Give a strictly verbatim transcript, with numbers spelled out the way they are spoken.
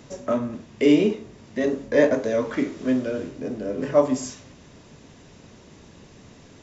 um A then then attack your creep when the when the health is